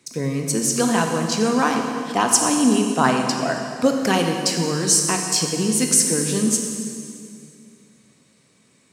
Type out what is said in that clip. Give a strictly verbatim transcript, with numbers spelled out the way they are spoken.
experiences you'll have once you arrive. That's why you need Viator. Book guided tours, activities, excursions,